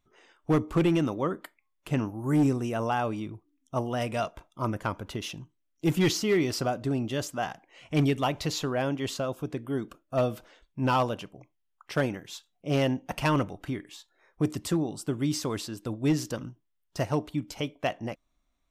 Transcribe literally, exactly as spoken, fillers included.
where putting in the work can really allow you a leg up on the competition. If you're serious about doing just that, and you'd like to surround yourself with a group of knowledgeable trainers and accountable peers with the tools, the resources, the wisdom to help you take that next